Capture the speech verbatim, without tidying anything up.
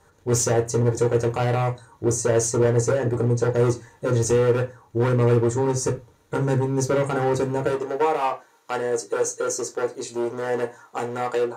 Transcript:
والساعة بتوقيت القاهرة والساعة السابعة مساء بكل توقيت الجزائر والمغرب وتونس. أما بالنسبة للقنوات الناقلة المباراة قناة اس اس سبورت اتش دي اثنان الناقل